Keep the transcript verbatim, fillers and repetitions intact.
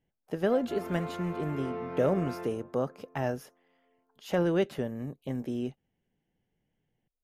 The village is mentioned in the Domesday Book as Cheluitun in the